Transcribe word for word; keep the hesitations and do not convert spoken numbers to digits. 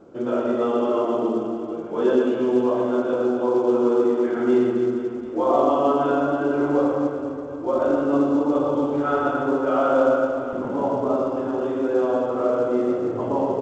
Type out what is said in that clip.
من بعد ما ظلموا وينشر رحمته وهو الولي الحميد، وأمرنا أن ندعوه وأن نطلبه سبحانه وتعالى. اللهم أسقنا الغيث يا رب العالمين. اللهم